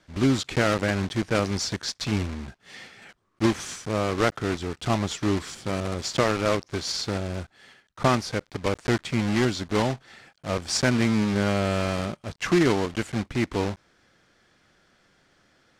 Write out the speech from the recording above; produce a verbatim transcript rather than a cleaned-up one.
Blues Caravan in two thousand sixteen. Roof uh, Records, or Thomas Roof, uh, started out this uh, concept about thirteen years ago of sending uh, a trio of different people